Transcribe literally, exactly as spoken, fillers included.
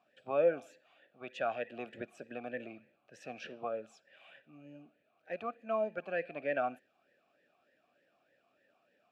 worlds which I had lived with subliminally, the sensual worlds. Mm, I don't know whether I can again answer.